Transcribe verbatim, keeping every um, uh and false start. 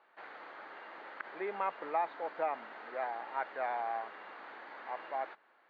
lima belas kodam ya, ada apa